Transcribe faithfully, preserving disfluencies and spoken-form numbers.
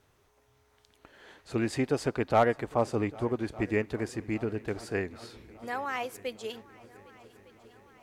Solicita a secretária que faça a leitura do expediente recebido de terceiros. Não há expediente.